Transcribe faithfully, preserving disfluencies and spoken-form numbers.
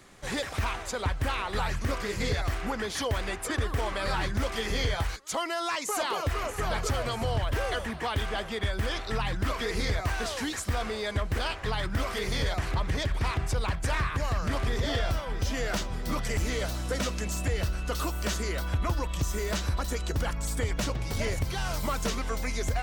Hip hop till I die, like look at here. Women showing they titty for me, like look at here. Turn the lights out, now turn them on. Everybody that get it lit, like look at here. The streets love me and I'm back, like look at here. I'm hip hop till I die, look at here. Yeah, look at here, they look and stare. The cook is here, no rookies here. I take you back to Stan Tookie, yeah. My delivery is